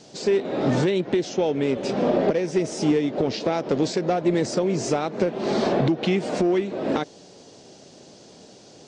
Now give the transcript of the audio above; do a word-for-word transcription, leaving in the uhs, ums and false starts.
Você vem pessoalmente, presencia e constata, você dá a dimensão exata do que foi a